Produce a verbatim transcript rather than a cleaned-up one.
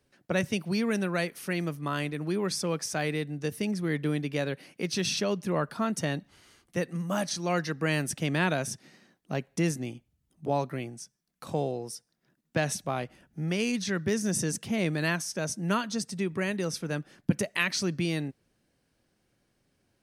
But I think we were in the right frame of mind, and we were so excited, and the things we were doing together, it just showed through our content that much larger brands came at us, like Disney, Walgreens, Kohl's, Best Buy. Major businesses came and asked us not just to do brand deals for them, but to actually be in